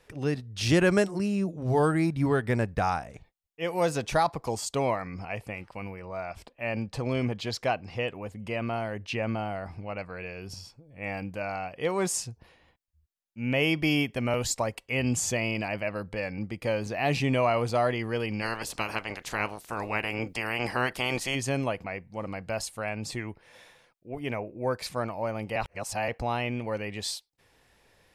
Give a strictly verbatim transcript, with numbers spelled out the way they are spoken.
legitimately worried you were going to die. It was a tropical storm, I think, when we left. And Tulum had just gotten hit with Gemma or Gemma or whatever it is. And uh, it was maybe the most like insane I've ever been, because as you know, I was already really nervous about having to travel for a wedding during hurricane season. Like my one of my best friends who, you know, works for an oil and gas pipeline where they just